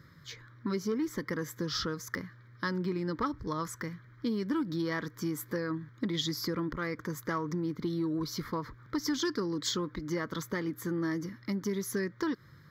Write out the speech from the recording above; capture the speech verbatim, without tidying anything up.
Василиса Коростышевская, Ангелина Поплавская и другие артисты. Режиссером проекта стал Дмитрий Иосифов. По сюжету лучшего педиатра столицы Надя интересует только